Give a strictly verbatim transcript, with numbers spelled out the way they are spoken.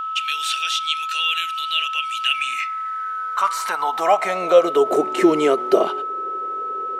姫を探しに向かわれるのならば南へ。かつてのドラケンガルド国境にあった